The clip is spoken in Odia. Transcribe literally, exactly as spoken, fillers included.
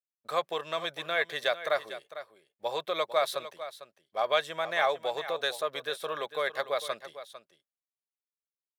ମାଘ ପୂର୍ଣ୍ଣମୀ ଦିନ ଏଠି ଯାତ୍ରା ହୁଏ। ବହୁତ ଲୋକ ଆସନ୍ତି। ବାବାଜୀମାନେ ଆଉ ବହୁତ ଦେଶ ବିଦେଶରୁ ଲୋକ ଏଠାକୁ ଆସନ୍ତି।